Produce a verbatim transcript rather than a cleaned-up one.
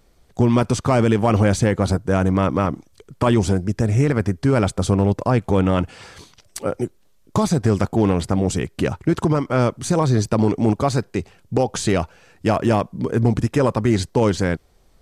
kun mä tuossa kaivelin vanhoja C-kasetteja, niin mä, mä tajusin, että miten helvetin työlästä se on ollut aikoinaan kasetilta kuunnella sitä musiikkia. Nyt kun mä äh, selasin sitä mun, mun kasettiboksia ja, ja mun piti kelata biisit toiseen,